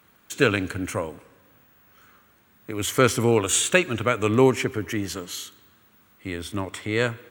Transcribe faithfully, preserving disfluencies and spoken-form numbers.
still in control. It was first of all a statement about the lordship of Jesus. He is not here.